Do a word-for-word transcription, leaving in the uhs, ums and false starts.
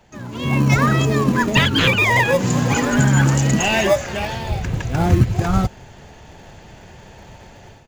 Nice job. Nice job.